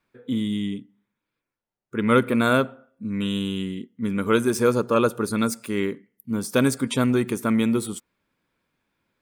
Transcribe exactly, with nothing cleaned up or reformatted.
Y primero que nada, mi, mis mejores deseos a todas las personas que nos están escuchando y que están viendo sus